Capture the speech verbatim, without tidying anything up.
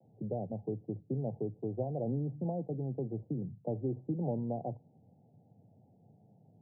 да, находит свой стиль, находит свой жанр. Они не снимают один и тот же фильм. Каждый фильм, он на